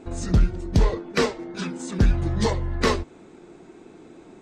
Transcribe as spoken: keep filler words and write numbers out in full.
It's me, my, it's me, my.